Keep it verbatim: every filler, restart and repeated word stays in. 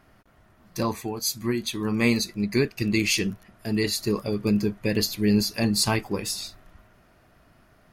Delfort's Bridge remains in good condition and is still open to pedestrians and cyclists.